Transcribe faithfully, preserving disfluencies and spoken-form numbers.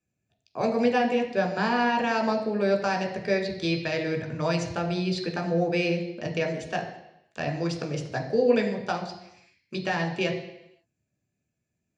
Onko mitään tiettyä määrää? Mä oon kuullut jotain, että köysikiipeilyyn noin sata viisikymmentä muuvia. En tiedä mistä, tai en muista mistä tämän kuulin, mutta onko mitään tiettyä?